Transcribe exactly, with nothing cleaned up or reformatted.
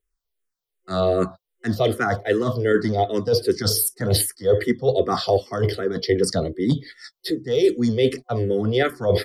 Uh, and fun fact, I love nerding out on this to just kind of scare people about how hard climate change is going to be. Today, we make ammonia from